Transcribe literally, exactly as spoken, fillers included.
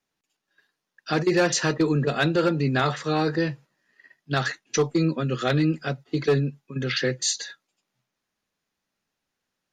Adidas hatte unter anderem die Nachfrage nach Jogging- und Running-Artikeln unterschätzt.